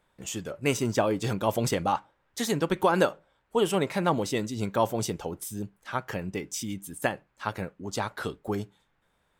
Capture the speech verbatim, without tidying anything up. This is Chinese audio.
是的，内线交易就很高风险吧，这些人都被关了。或者说你看到某些人进行高风险投资，他可能得妻离子散，他可能无家可归。